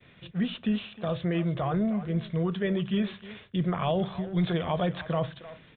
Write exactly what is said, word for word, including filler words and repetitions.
wichtig, dass wir eben dann, wenn es notwendig ist, eben auch unsere Arbeitskraft